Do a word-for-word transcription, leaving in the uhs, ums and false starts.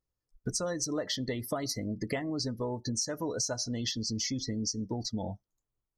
Besides Election Day fighting, the gang was involved in several assassinations and shootings in Baltimore.